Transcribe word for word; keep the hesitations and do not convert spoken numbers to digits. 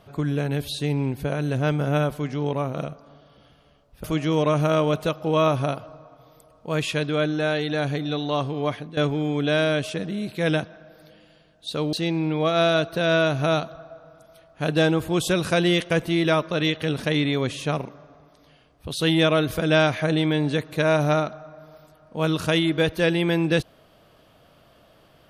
كل نفس فألهمها فجورها فجورها وتقواها، وأشهد أن لا إله إلا الله وحده لا شريك له سوس وآتاها، هدى نفوس الخليقة إلى طريق الخير والشر، فصير الفلاح لمن زكاها والخيبة لمن دس